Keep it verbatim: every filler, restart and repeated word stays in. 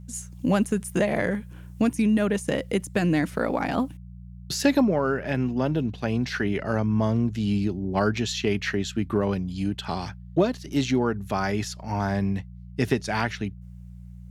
once it's there, once you notice it, it's been there for a while. Sycamore and London plane tree are among the largest shade trees we grow in Utah. What is your advice on if it's actually